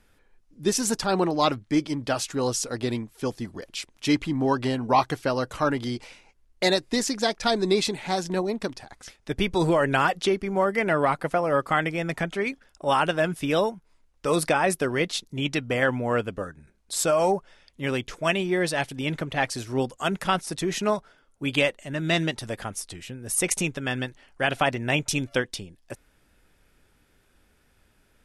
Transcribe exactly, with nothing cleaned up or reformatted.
This is a time when a lot of big industrialists are getting filthy rich. J P Morgan, Rockefeller, Carnegie. And at this exact time, the nation has no income tax. The people who are not J P Morgan or Rockefeller or Carnegie in the country, a lot of them feel those guys, the rich, need to bear more of the burden. So nearly twenty years after the income tax is ruled unconstitutional, we get an amendment to the Constitution, the sixteenth Amendment, ratified in nineteen thirteen.